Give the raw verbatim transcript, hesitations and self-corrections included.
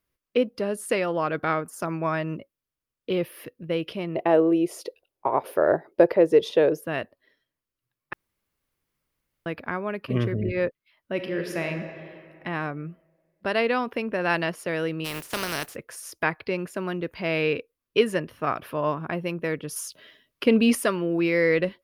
It does say a lot about someone if they can at least offer, because it shows that like, I wanna Mhm. contribute, like you were saying, um, but I don't think that that necessarily means someone that's expecting someone to pay isn't thoughtful. I think there just can be some weird